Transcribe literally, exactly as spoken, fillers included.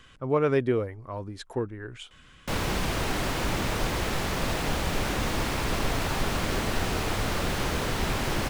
And what are they doing, all these courtiers?